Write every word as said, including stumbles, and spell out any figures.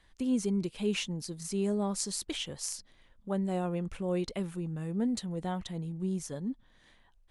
These indications of zeal are suspicious when they are employed every moment and without any reason,